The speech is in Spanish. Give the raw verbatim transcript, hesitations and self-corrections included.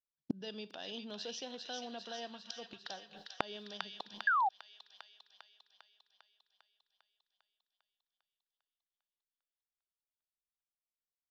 de mi país. No sé si has estado en una playa más tropical ahí en México.